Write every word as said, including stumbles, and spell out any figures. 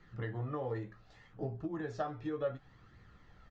con noi, oppure San Pio da